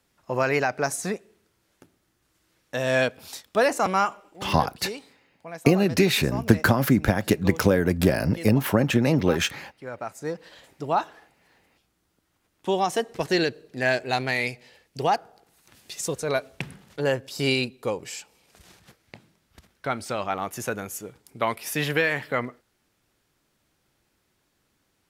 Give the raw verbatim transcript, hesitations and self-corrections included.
On va aller la placer. Euh, pas nécessairement hot. In addition, the coffee packet declared again in French and English. Qui va partir droit. Pour ensuite porter le, la, la main droite, puis sortir la, le pied gauche. Comme ça, au ralenti, ça donne ça. Donc, si je vais comme...